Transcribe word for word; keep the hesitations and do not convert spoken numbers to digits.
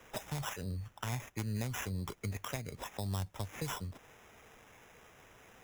Often I have been mentioned in the credits for my proficient